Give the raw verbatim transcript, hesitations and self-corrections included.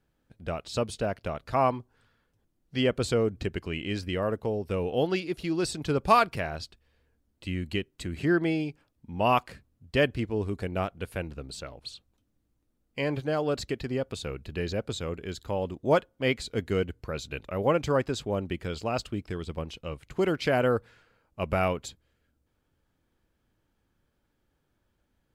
dot substack dot com. The episode typically is the article, though only if you listen to the podcast do you get to hear me mock dead people who cannot defend themselves. And now let's get to the episode. Today's episode is called What Makes a Good President? I wanted to write this one because last week there was a bunch of Twitter chatter about